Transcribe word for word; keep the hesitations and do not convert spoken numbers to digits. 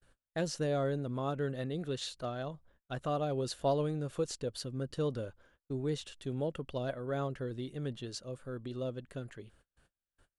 As they are in the modern and English style, I thought I was following the footsteps of Matilda, who wished to multiply around her the images of her beloved country.